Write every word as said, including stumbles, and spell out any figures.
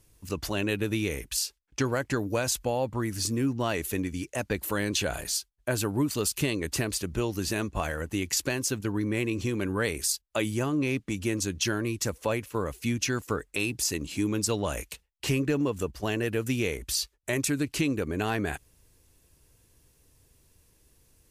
of the Planet of the Apes. Director Wes Ball breathes new life into the epic franchise. As a ruthless king attempts to build his empire at the expense of the remaining human race, a young ape begins a journey to fight for a future for apes and humans alike. Kingdom of the Planet of the Apes. Enter the kingdom in IMAX.